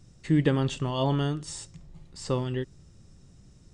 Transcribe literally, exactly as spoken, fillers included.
two-dimensional elements. So under